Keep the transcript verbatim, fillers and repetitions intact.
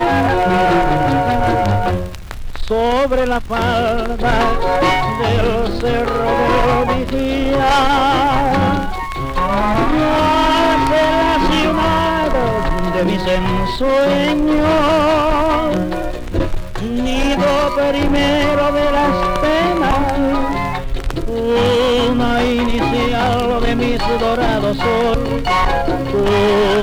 Sobre la falda del cerro de Vigía nace la ciudad de mis ensueños, nido primero de las penas, una inicial de mis dorados sol, tu